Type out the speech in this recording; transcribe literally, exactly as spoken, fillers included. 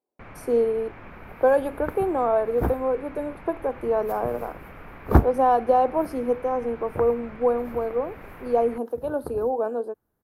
Sí, pero yo creo que no, a ver, yo tengo, yo tengo expectativas, la verdad. O sea, ya de por sí G T A cinco fue un buen juego y hay gente que lo sigue jugando. O sea,